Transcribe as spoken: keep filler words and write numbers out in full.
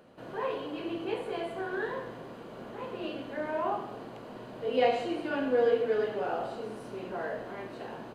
Hi, you give me kisses, huh? Hi, baby girl. But yeah, she's doing really, really well. She's a sweetheart, aren't you?